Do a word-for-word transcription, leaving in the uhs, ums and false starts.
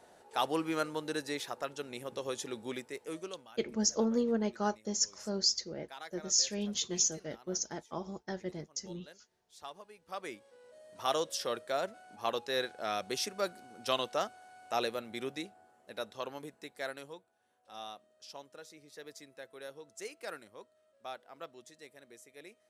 কাবুল বিমানবন্দরে যে সাতাশ জন নিহত হয়েছিল গুলিতে ওইগুলো It was only when I got this close to it that the strangeness of it was at all evident to me. স্বাভাবিকভাবেই ভারত সরকার ভারতের বেশিরভাগ জনতা তালেবান বিরোধী, এটা ধর্মভিত্তিক কারণে হোক সন্ত্রাসী হিসেবে চিন্তা করে হোক যেই কারণে হোক, বাট আমরা বুঝি যে এখানে বেসিক্যালি